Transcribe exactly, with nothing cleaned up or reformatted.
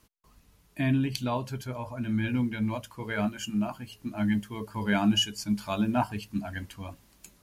Ähnlich lautete auch eine Meldung der nordkoreanischen Nachrichtenagentur Koreanische Zentrale Nachrichtenagentur.